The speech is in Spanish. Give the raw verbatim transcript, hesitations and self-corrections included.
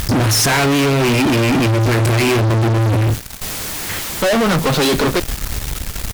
más sabio y, y, y más retraído. Pero bueno, una cosa, yo creo que